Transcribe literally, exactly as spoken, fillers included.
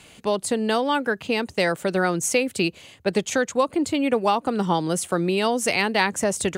to no longer camp there for their own safety, but the church will continue to welcome the homeless for meals and access to